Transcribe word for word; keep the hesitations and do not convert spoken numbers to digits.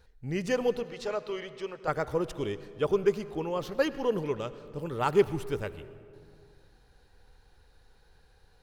নিজের মতো বিছানা তৈরির জন্য টাকা খরচ করে যখন দেখি কোনো আশাটাই পূরণ হলো না, তখন রাগে ফুঁসতে থাকি।